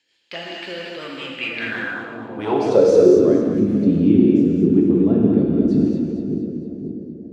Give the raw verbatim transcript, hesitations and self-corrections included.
Dan kepemimpinan. We also celebrate fifty years of the Whitlam Labor government.